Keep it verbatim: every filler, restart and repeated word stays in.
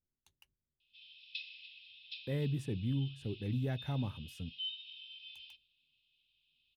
Ɗaya bisa biyu sau ɗari ya kama hamsin.